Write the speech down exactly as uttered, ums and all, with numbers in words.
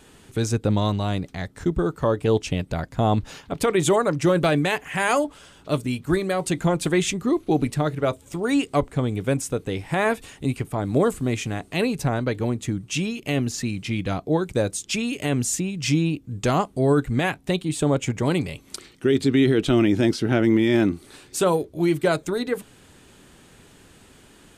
Visit them online at cooper cargill chant dot com. I'm Tony Zorn. I'm joined by Matt Howe of the Green Mountain Conservation Group. We'll be talking about three upcoming events that they have, and you can find more information at any time by going to g m c g dot org. That's g m c g dot org. Matt, thank you so much for joining me. Great to be here, Tony. Thanks for having me in. So we've got three different